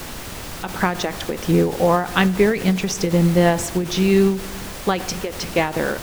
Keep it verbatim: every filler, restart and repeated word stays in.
a project with you, or I'm very interested in this, would you like to get together?